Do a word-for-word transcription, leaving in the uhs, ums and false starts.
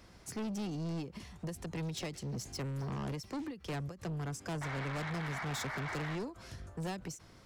наследия и достопримечательностям республики. Об этом мы рассказывали в одном из наших интервью. Запись